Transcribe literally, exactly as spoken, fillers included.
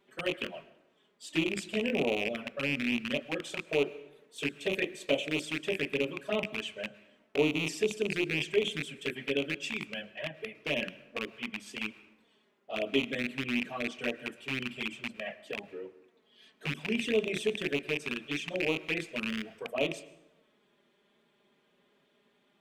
curriculum. Students can enroll and earn the Network Support Certificate, Specialist Certificate of Accomplishment or the Systems Administration Certificate of Achievement at Big Bend, or P B C. Uh, Big Bend Community College Director of Communications, Matt Kilgrew. Completion of these certificates and additional work-based learning will provide